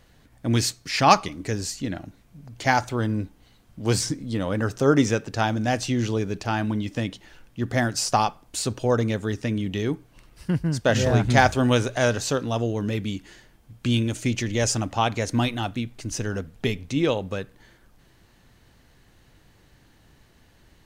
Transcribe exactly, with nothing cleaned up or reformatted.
and was shocking because, you know, Catherine was, you know, in her thirties at the time. And that's usually the time when you think your parents stop supporting everything you do. Especially yeah. Catherine was at a certain level where maybe being a featured guest on a podcast might not be considered a big deal, but